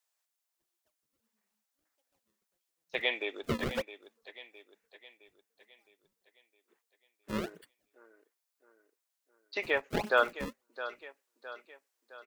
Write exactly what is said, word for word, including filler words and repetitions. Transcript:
second day पे second day पे second day पे सेकंड डे पे सेकंड डे पे सेकंड डे पे सेकंड डे पे ठीक है, डन डन डन डन